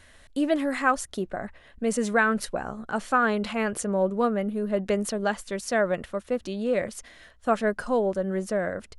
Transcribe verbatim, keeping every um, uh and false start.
Even her housekeeper, Missus Rouncewell, a fine, handsome old woman who had been Sir Leicester's servant for fifty years, thought her cold and reserved,